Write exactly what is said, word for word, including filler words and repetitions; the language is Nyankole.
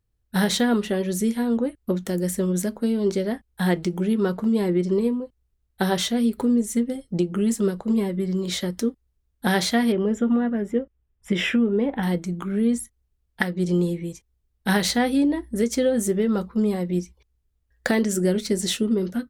Aha shaaha mushanju z'eihangwe obutagasi nibuza kweyongyera aha diguri makumi abiri n'emwe, aha shaaha ikumi zibe degrees makumi abiri n'ishatu, aha shaaha emwe z'omwabazyo zishuume aha degrees abiri n'ibiri, aha shaaha ina z'ekiro zibe makumi abiri kandi zigaruke zishuume mpaka